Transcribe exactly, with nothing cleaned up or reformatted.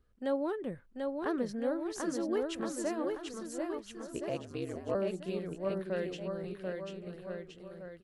No wonder, no wonder. I'm as nervous I'm as a witch myself. The egg beater word again, encouraging, encouraging, encouraging, encouraging.